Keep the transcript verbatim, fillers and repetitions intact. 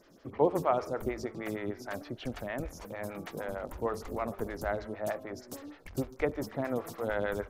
both of us are basically science fiction fans, and uh, of course one of the desires we have is to get this kind of, uh, let's